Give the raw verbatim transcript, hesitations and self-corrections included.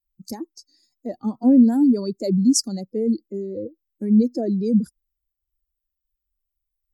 quatre, euh, en un an, ils ont établi ce qu'on appelle euh, un État libre